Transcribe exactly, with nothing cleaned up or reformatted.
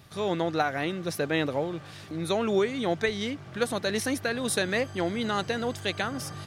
Au nom de la reine, là, c'était bien drôle. Ils nous ont loués, ils ont payé, puis là, ils sont allés s'installer au sommet, ils ont mis une antenne haute fréquence.